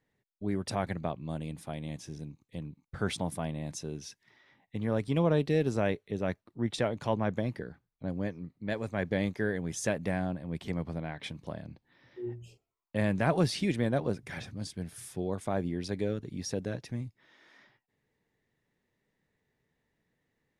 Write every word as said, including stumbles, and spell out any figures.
we were talking about money and finances and, and personal finances. And you're like, you know what I did is I, is I reached out and called my banker, and I went and met with my banker, and we sat down and we came up with an action plan. Huge. And that was huge, man. That was, gosh, it must've been four or five years ago that you said that to me.